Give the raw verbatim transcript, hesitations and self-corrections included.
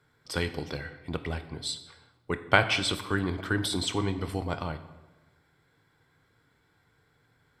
table there in the blackness, with patches of green and crimson swimming before my eye.